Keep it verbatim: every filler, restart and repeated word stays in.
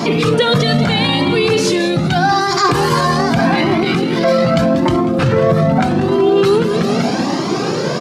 Don't you think we should cry?